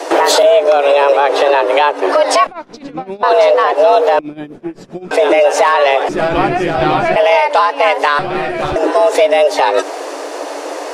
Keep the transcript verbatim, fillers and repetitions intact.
Siguro vaccinati, gatto. C'è vaccinato. Confidenziale. Le tue età. Confidenziale.